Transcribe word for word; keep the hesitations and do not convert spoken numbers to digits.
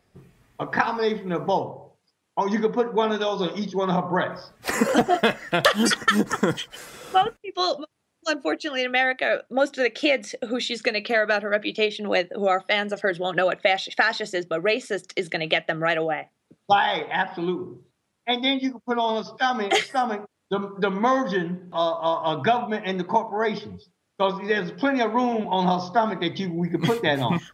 A combination of both. Oh, you could put one of those on each one of her breasts. Most people, unfortunately, in America, most of the kids who she's going to care about her reputation with, who are fans of hers, won't know what fasc fascist is, but racist is going to get them right away. Right, absolutely. And then you can put on her stomach, stomach the, the merging uh, uh, uh, government and the corporations. Because there's plenty of room on her stomach that you we could put that on.